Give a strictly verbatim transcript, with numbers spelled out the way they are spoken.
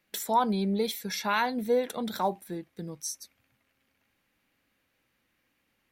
Vornehmlich für Schalenwild und Raubwild benutzt.